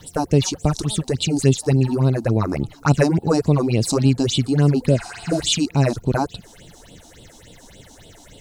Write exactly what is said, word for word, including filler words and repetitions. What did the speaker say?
state și patru sute cincizeci de milioane de oameni. Avem o economie solidă și dinamică, dar și aer curat,